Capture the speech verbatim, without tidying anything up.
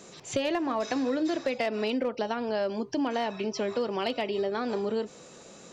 சேலம் மாவட்டம் உளுந்தூர்பேட்டை மெயின் ரோட்டில் தான் அங்கே முத்துமலை அப்படின்னு சொல்லிட்டு ஒரு மலைக்கு அடியில் தான் அந்த முருகர்